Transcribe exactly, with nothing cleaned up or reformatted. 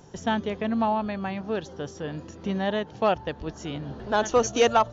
Interesant e că numai oameni mai în vârstă sunt, tineret foarte puțin. N-ați fost ieri la